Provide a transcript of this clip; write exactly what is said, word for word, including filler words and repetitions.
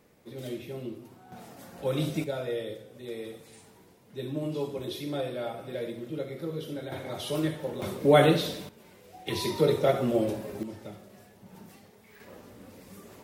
Una visión holística de, de, del mundo por encima de la, de la agricultura, que creo que es una de las razones por las cuales el sector está como, como está.